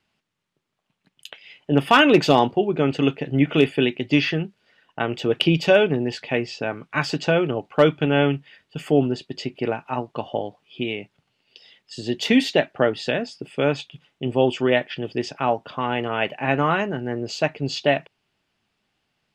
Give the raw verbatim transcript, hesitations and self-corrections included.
In the final example, we're going to look at nucleophilic addition um, to a ketone, in this case um, acetone or propanone, to form this particular alcohol here. This is a two-step process. The first involves reaction of this alkynide anion, and then the second step